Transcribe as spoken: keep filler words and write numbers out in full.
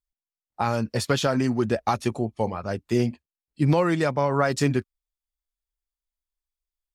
And especially with the article format, I think it's not really about writing the